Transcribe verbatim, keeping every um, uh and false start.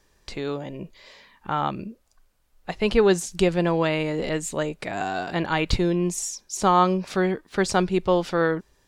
too. And um, I think it was given away as like uh, an iTunes song for, for some people for